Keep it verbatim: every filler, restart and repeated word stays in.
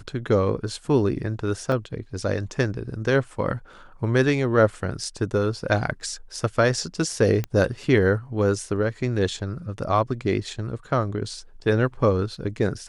to go as fully into the subject as I intended, and therefore, omitting a reference to those acts, suffice it to say that here was the recognition of the obligation of Congress to interpose against